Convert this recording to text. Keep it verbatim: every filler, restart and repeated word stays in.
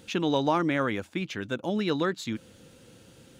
National Alarm Area feature that only alerts you